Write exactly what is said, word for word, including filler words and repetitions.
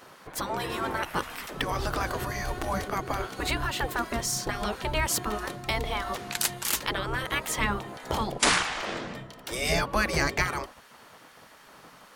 It's only you and that book. Do I look like a real boy, Papa? Would you hush and focus? Now look into your spot, inhale, and on that exhale, pull. Yeah, buddy, I got him.